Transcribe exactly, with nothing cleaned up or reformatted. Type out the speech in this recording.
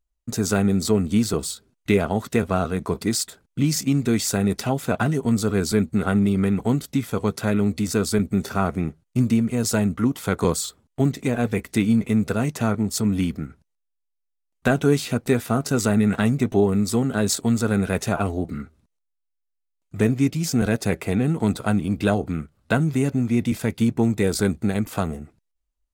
seinen Sohn Jesus, der auch der wahre Gott ist, ließ ihn durch seine Taufe alle unsere Sünden annehmen und die Verurteilung dieser Sünden tragen, indem er sein Blut vergoss, und er erweckte ihn in drei Tagen zum Leben. Dadurch hat der Vater seinen eingeborenen Sohn als unseren Retter erhoben. Wenn wir diesen Retter kennen und an ihn glauben, dann werden wir die Vergebung der Sünden empfangen.